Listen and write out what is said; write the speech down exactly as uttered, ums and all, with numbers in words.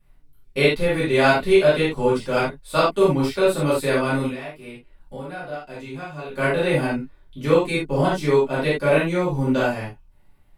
ਇੱਥੇ ਵਿਦਿਆਰਥੀ ਅਤੇ ਖੋਜਕਾਰ ਸਭ ਤੋਂ ਮੁਸ਼ਕਲ ਸਮੱਸਿਆਵਾਂ ਨੂੰ ਲੈ ਕੇ ਉਨ੍ਹਾਂ ਦਾ ਅਜਿਹਾ ਹੱਲ ਕੱਢਦੇ ਹਨ ਜੋ ਕਿ ਪਹੁੰਚਯੋਗ ਅਤੇ ਕਰਨਯੋਗ ਹੁੰਦਾ ਹੈ।